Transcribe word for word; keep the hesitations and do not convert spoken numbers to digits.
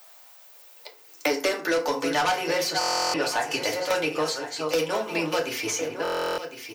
El templo combinaba diversos estilos arquitectónicos en un mismo edificio.